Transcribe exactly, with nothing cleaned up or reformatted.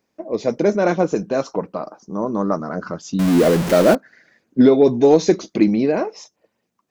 O sea, tres naranjas enteras cortadas, ¿no? No la naranja así aventada. Luego dos exprimidas